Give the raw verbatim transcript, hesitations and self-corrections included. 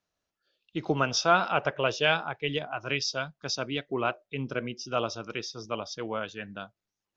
I començà a teclejar aquella adreça que s'havia colat entremig de les adreces de la seua agenda.